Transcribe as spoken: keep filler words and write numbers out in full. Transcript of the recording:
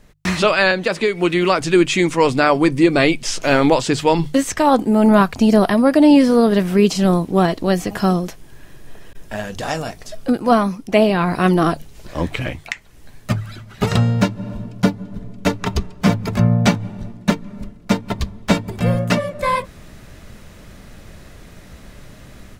So, um, Jessica, would you like to do a tune for us now with your mates? Um, what's this one? This is called Moon Rock Needle, and we're going to use a little bit of regional, what was it called? Uh, dialect. Well, they are, I'm not. Okay.